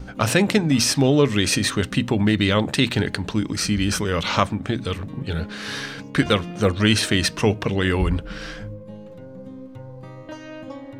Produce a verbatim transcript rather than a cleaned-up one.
I think in these smaller races where people maybe aren't taking it completely seriously or haven't put their, you know, put their, their race face properly on,